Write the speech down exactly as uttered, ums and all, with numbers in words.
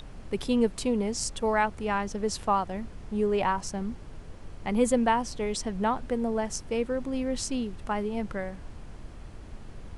The king of Tunis tore out the eyes of his father, Uliassim, and his ambassadors have not been the less favorably received by the emperor.